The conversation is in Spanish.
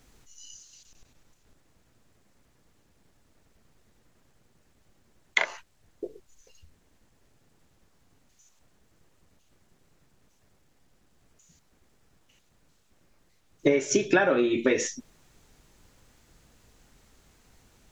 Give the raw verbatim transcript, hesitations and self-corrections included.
Eh, sí, claro, y pues